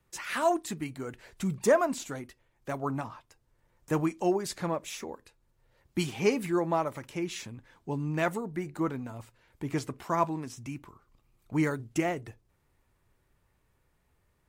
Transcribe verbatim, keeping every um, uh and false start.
how to be good, to demonstrate that we're not, that we always come up short. Behavioral modification will never be good enough because the problem is deeper. We are dead.